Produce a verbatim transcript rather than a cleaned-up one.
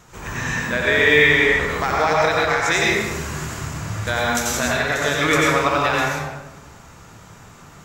Jadi Pak Kuat terima kasih, dan saya kasih dulu ya teman-teman yang